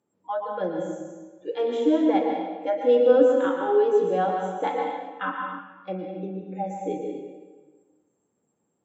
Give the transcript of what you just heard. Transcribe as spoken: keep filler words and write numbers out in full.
ornaments to ensure that their tables are always well stacked up and impressive.